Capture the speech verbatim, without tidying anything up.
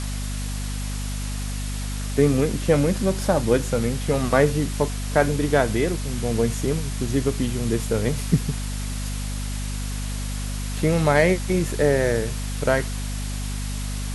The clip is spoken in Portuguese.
Tem muito, tinha muitos outros sabores também. Tinha um mais de focado em brigadeiro, com bombom em cima. Inclusive eu pedi um desse também. Tinha um mais é, pra